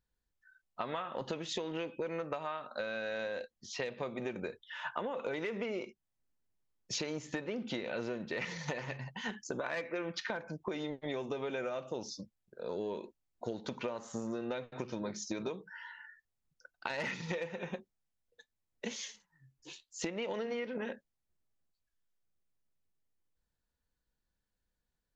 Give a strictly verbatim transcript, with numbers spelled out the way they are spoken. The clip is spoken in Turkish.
Ama otobüs yolculuklarını daha e, şey yapabilirdi. Ama öyle bir şey istedin ki az önce. Mesela ben ayaklarımı çıkartıp koyayım yolda böyle rahat olsun. O koltuk rahatsızlığından kurtulmak istiyordum. Seni onun yerine